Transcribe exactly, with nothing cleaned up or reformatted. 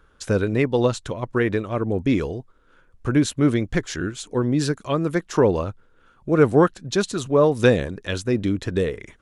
that enable us to operate an automobile, produce moving pictures, or music on the Victrola would have worked just as well then as they do today.